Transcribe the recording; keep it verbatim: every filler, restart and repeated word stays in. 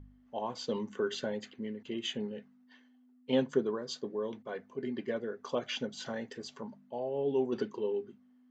awesome for science communication and for the rest of the world by putting together a collection of scientists from all over the globe